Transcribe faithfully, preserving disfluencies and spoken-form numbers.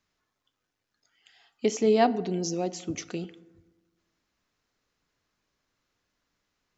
Если я буду называть сучкой